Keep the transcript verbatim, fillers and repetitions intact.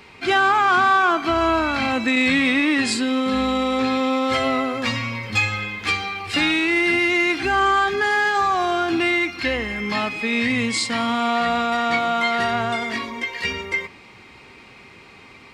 Για βαδίζω, φύγανε όλοι και μ' αφήσαν.